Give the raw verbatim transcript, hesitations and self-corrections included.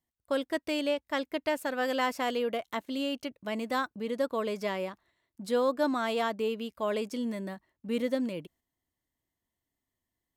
കൊൽക്കത്തയിലെ കൽക്കട്ട സർവകലാശാലയുടെ അഫിലിയേറ്റഡ് വനിതാ ബിരുദ കോളേജായ ജോഗമായാ ദേവി കോളേജിൽ നിന്ന് ബിരുദം നേടി.